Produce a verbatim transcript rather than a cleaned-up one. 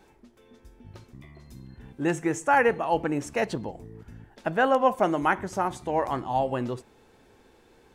Let's get started by opening Sketchable, available from the Microsoft Store on all Windows.